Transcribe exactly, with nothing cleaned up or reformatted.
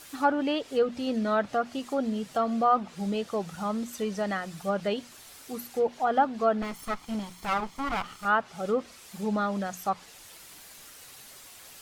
उनीहरूले एउटी नर्तकीको नितम्ब घुमेको भ्रम सृजना गर्दै उसको अलग गर्न सकिने टाउको र हातहरू घुमाउन सक्